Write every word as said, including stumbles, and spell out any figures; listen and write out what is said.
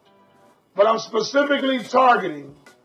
But I'm specifically targeting